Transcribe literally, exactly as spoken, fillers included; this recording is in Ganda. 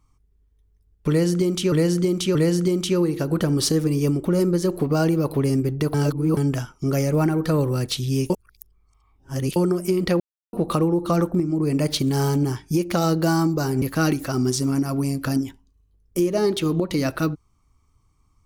Pulezidenti Pulezidenti Pulezidenti Yoweri Kaguta Museveni ye mukulembeze ku baali bakulembedde ku Uganda nga yalwana lutalo lwa kiyeekera. Ono enta ku kalulu ka lukumi mu lwenda kinaana ye kaagamba nti kaali ka mazima na bwenkanya era nti Obote yakabba